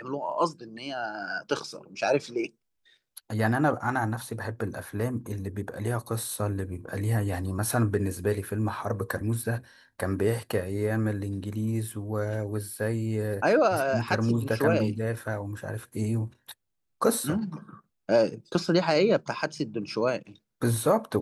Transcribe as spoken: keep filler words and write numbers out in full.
بيعملوها قصد ان هي تخسر، مش عارف ليه. يعني انا انا عن نفسي بحب الافلام اللي بيبقى ليها قصه، اللي بيبقى ليها يعني مثلا بالنسبه لي فيلم حرب كرموز ده كان بيحكي ايام الانجليز و... وازاي ايوه، حادثه كرموز ده كان دنشواي. بيدافع ومش عارف ايه و... قصه. مم. آه، القصه دي حقيقيه، بتاع حادثه دنشواي. بالظبط.